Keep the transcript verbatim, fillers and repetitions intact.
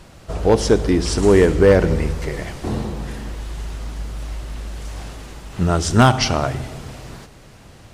podsjeti svoje vernike na značaj